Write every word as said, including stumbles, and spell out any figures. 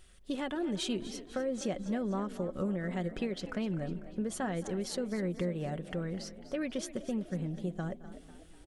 He had on the shoes, for as yet no lawful owner had appeared to claim them, and besides, it was so very dirty out of doors. They were just the thing for him, he thought.